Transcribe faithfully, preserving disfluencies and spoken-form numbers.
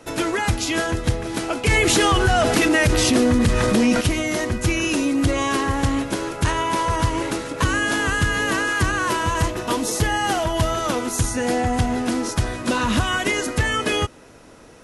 Direction, a game show love connection. We can't deny. I, I, I'm so obsessed. My heart is